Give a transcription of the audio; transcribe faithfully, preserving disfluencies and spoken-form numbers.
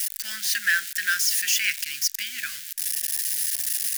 Konsumenternas försäkringsbyrå.